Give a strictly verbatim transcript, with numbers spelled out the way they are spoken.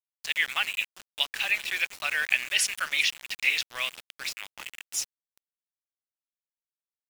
of your money while cutting through the clutter and misinformation of today's world of personal finance.